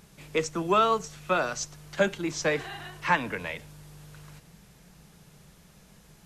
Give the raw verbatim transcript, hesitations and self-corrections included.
It's the world's first totally safe hand grenade.